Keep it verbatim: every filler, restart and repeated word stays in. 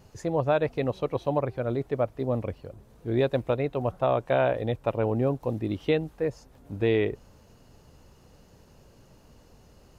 quisimos dar es que nosotros somos regionalistas y partimos en región. Y hoy día tempranito hemos estado acá en esta reunión con dirigentes de